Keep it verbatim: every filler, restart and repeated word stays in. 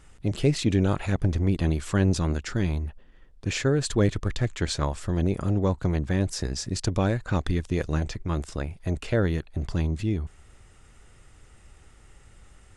In case you do not happen to meet any friends on the train, the surest way to protect yourself from any unwelcome advances is to buy a copy of the Atlantic Monthly and carry it in plain view.